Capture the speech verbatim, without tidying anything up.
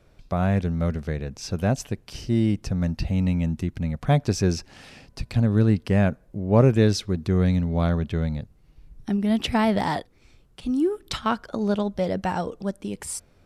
inspired and motivated. So that's the key to maintaining and deepening a practice, is to kind of really get what it is we're doing and why we're doing it. I'm going to try that. Can you talk a little bit about what the ex-